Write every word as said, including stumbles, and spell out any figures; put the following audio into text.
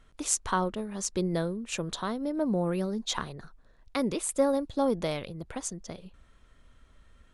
This powder has been known from time immemorial in China, and is still employed there in the present day.